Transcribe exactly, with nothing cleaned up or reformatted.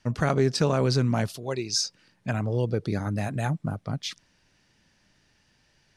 and probably until I was in my forties. And I'm a little bit beyond that now, not much.